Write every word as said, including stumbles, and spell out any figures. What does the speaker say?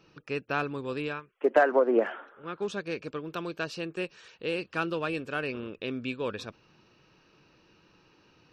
Que tal? Moi bo día. Que tal? Bo día. Unha cousa que, que pregunta moita xente é cando vai entrar en, en vigor esa